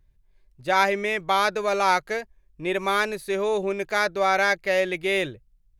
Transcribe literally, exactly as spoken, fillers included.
जाहिमे बादवलाक निर्माण सेहो हुनका द्वारा कयल गेल।